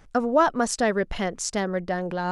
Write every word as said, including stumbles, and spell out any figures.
"Of what must I repent?" stammered Danglars.